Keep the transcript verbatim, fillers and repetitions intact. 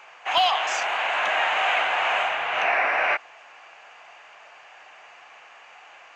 Pause.